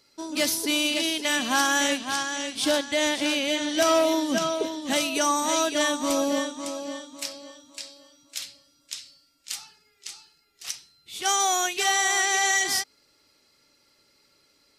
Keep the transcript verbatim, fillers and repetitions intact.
يسين هاي شدائل لو هيا نبو شايس